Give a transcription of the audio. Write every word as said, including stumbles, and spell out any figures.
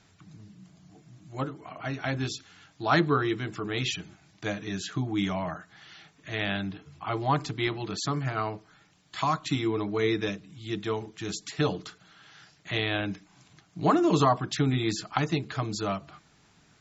what I, I have this library of information that is who we are. And I want to be able to somehow talk to you in a way that you don't just tilt. And one of those opportunities, I think, comes up